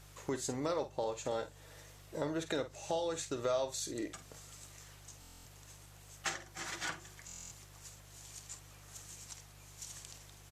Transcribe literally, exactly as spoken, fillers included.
with some metal polish on it. And I'm just going to polish the valve seat.